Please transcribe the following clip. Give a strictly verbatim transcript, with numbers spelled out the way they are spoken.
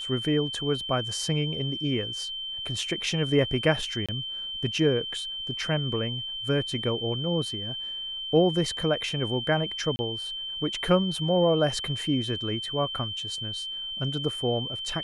results revealed to us by the singing in the ears, constriction of the epigastrium, the jerks, the trembling, vertigo or nausea, all this collection of organic troubles which comes more or less confusedly to our consciousness under the form of